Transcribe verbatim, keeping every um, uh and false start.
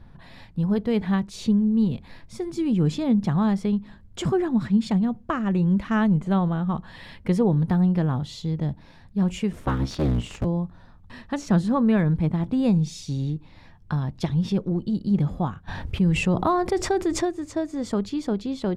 你会对他轻蔑，甚至于有些人讲话的声音就会让我很想要霸凌他，你知道吗？可是我们当一个老师的要去发现说，他小时候没有人陪他练习啊、呃，讲一些无意义的话，譬如说哦，这车子车子车子，手机手机手